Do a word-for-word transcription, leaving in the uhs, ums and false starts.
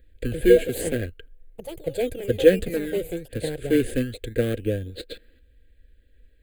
Confucius said, "A gentleman has three things to guard against.